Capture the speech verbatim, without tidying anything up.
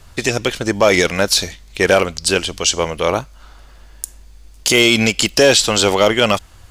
City θα παίξει με την Bayern, έτσι, και η Real με την Chelsea, όπως είπαμε τώρα. Και οι νικητές των ζευγαριών